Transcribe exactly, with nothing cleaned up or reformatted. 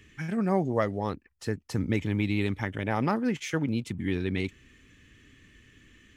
I don't know who I want to to make an immediate impact right now. I'm not really sure we need to be really make